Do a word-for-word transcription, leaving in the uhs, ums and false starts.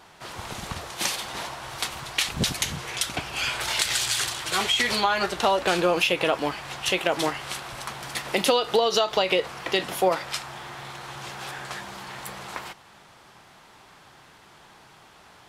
I'm shooting mine with the pellet gun. Go and shake it up more. Shake it up more. Until it blows up like it did before.